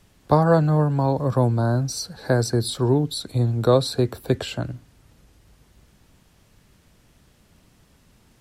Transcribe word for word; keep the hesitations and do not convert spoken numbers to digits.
Paranormal romance has its roots in Gothic fiction.